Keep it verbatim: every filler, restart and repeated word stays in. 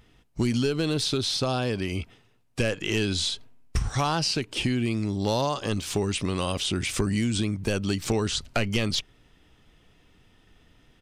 We live in a society that is prosecuting law enforcement officers for using deadly force against